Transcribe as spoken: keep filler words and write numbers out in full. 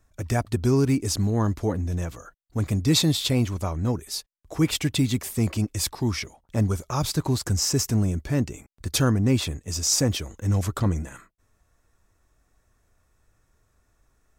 Adaptability is more important than ever. When conditions change without notice, quick strategic thinking is crucial. And with obstacles consistently impending, determination is essential in overcoming them.